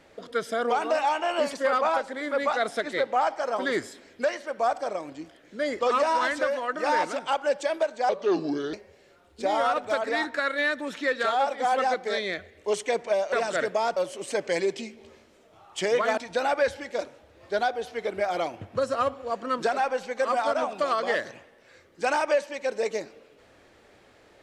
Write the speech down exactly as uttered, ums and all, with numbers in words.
मुख्तसर होना, इस पे आप तकरीर नहीं कर सकते। इस पे बात कर रहा हूं प्लीज। नहीं, इस पे बात कर रहा हूं जी। नहीं, तो पॉइंट ऑफ ऑर्डर है ना। आपने चैम्बर जाते हुए चार तकरीर कर रहे हैं तो उसकी इजाजत इस वक्त नहीं है। उसके उसके बाद उससे पहले थी छह गाड़ी। जनाब स्पीकर, जनाब स्पीकर मैं आ रहा हूँ। बस आप अपना जनाब स्पीकर में आ रहा हूँ। जनाब स्पीकर देखें,